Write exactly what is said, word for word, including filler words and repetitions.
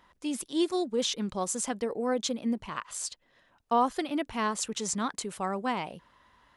These evil wish impulses have their origin in the past, often in a past which is not too far away.